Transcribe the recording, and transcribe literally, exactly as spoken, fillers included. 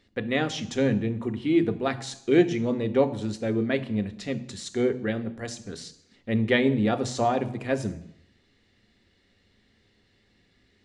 But now she turned and could hear the blacks urging on their dogs as they were making an attempt to skirt round the precipice and gain the other side of the chasm.